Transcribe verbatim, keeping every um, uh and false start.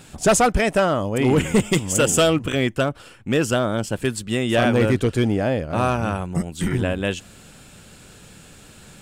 Ça sent le printemps, oui. Oui, oui. Ça sent le printemps. Mais hein, ça fait du bien hier. Ça en a été toute une hier. Hein. Ah, mon Dieu, la... la...